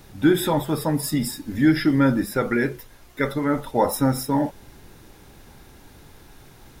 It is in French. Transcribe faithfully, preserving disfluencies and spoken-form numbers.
deux cent soixante-six Vieux Chemin des Sablettes, quatre-vingt-trois, cinq cents